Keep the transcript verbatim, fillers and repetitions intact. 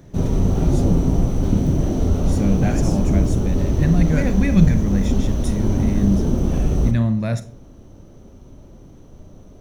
So, so that's how I'll try to spin it. And like we have, we have a good relationship too, and you know, unless